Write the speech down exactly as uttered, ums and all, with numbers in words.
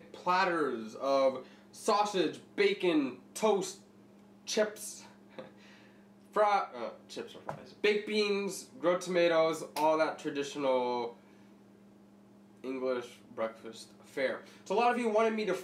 platters of sausage, bacon, toast, chips, fry, uh, chips or fries, baked beans, grilled tomatoes, all that traditional English breakfast fare. So a lot of you wanted me to